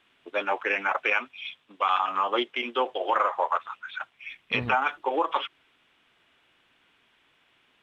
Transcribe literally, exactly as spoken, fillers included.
den aukeren artean, ba, nolabait ildo gogorra jogatzen. Eta gogortasun